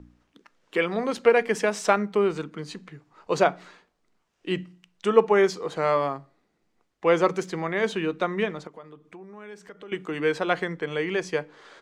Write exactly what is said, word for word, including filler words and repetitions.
que el mundo espera que seas santo desde el principio. O sea, y tú lo puedes, o sea, puedes dar testimonio de eso, yo también. O sea, cuando tú no eres católico y ves a la gente en la iglesia,